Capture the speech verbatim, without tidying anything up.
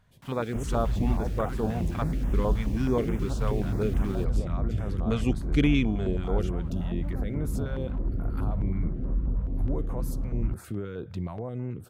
toda a gente sabe que muitas partes há um tráfico de droga e de organização da violência. Mas o crime... Die Gefängnisse haben hohe Kosten für die Mauern.